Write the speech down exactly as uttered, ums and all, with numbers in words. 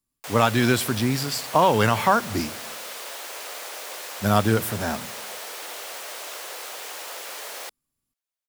Would I do this for Jesus? Oh, in a heartbeat. Then I'll do it for them.